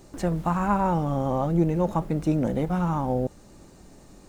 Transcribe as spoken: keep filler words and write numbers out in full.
จะบ้าเหรออยู่ในโลกความเป็นจริงหน่อยได้เปล่า